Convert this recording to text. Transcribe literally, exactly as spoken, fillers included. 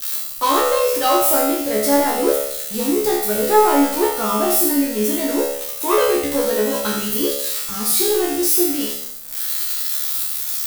Online crowd funding ప్రచారాలు ఎంత త్వరగా వాళ్లకు కావలసిన నిధులను కూడబెట్టుకోగలవు అనేది ఆశ్చర్యమనిపిస్తుంది.